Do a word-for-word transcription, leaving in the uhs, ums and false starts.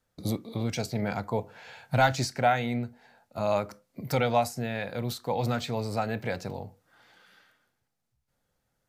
zúčastníme ako hráči z krajín, ktoré vlastne Rusko označilo za nepriateľov.